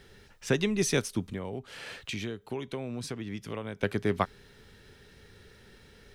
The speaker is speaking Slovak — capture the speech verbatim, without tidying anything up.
sedemdesiat stupňov, čiže kvôli tomu musia byť vytvorené také tie vak-